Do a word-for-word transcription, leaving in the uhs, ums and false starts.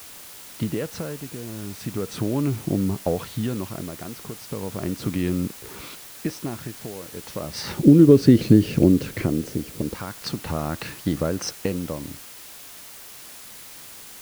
Die derzeitige Situation, um auch hier noch einmal ganz kurz darauf einzugehen, ist nach wie vor etwas unübersichtlich und kann sich von Tag zu Tag jeweils ändern.